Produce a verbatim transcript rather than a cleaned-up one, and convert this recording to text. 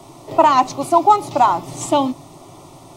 Prático. São quantos pratos? São